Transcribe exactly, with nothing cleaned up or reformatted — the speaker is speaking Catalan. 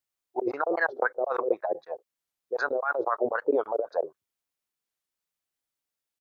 Originalment es tractava d'un habitatge, més endavant es va convertir en magatzem.